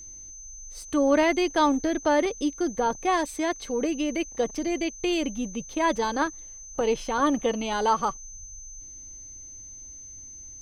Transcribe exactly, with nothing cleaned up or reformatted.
स्टोरै दे काउंटर पर इक गाह्कै आसेआ छोड़े गेदे कचरे दे ढेर गी दिक्खेआ जाना परेशान करने आह्‌ला हा।